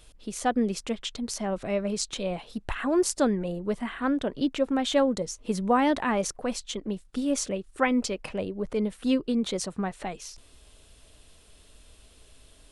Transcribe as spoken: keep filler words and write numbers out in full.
He suddenly stretched himself over his chair. He pounced on me with a hand on each of my shoulders. His wild eyes questioned me fiercely, frantically, within a few inches of my face.